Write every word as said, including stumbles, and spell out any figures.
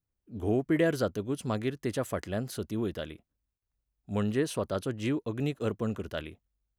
घोव पिड्ड्यार जातकूच मागीर तेच्या फाटल्यान सती वयताली. म्हणजे स्वताचो जीव अग्नीक अर्पण करताली.